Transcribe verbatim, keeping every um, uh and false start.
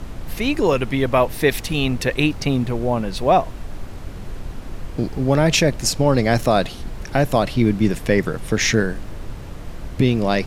Fiegler to be about fifteen to eighteen to one as well. When I checked this morning, I thought he, I thought he would be the favorite for sure, being like